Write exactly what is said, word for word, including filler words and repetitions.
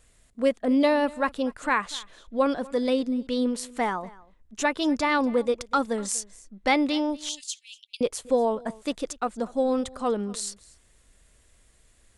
With a nerve-wracking crash, one of the laden beams fell, dragging down with it others, bending, shattering in its fall a thicket of the horned columns.